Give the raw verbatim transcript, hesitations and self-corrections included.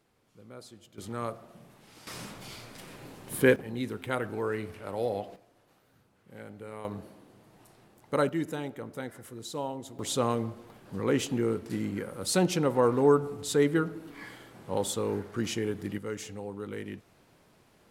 The message does not fit in either category at all. And, um, but I do thank, I'm thankful for the songs that were sung in relation to the ascension of our Lord and Savior. Also appreciated the devotional related